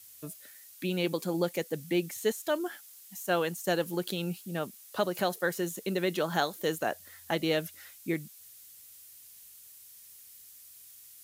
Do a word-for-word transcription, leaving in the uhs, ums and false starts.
being able to look at the big system. So instead of looking, you know, public health versus individual health is that idea of your